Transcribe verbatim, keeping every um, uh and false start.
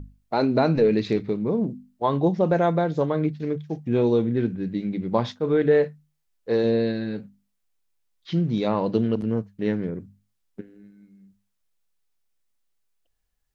Ben ben de öyle şey yapıyorum. Ama Van Gogh'la beraber zaman geçirmek çok güzel olabilir dediğin gibi. Başka böyle e, kimdi ya? Adamın adını hatırlayamıyorum. Hmm,